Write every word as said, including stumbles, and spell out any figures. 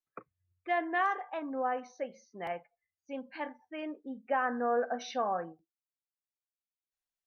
Dyna'r enwau Saesneg sy'n perthyn i ganol y sioe.